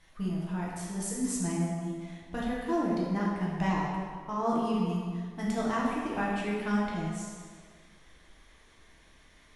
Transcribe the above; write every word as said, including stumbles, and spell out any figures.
Queen of Hearts listened smilingly, but her color did not come back all evening until after the archery contest.